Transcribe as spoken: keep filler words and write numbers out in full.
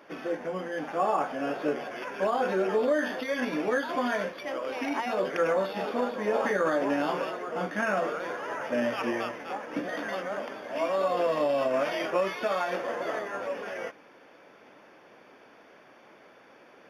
They come over here and talk, and I said, well, I'll do it, but where's Jenny? Where's my detail girl? She's supposed to be up here right now. I'm kind of... Thank you. Oh, I need both sides.